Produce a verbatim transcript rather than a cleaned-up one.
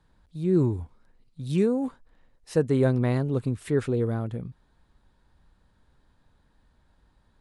"You, you?" said the young man, looking fearfully around him.